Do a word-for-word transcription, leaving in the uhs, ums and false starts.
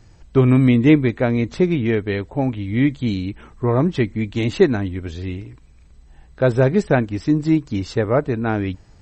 또는 민정백강의 책이 유협의 공기 유기 로람적 유견시 난 유버지. 카자흐스탄 기 신지기 셰바데 나위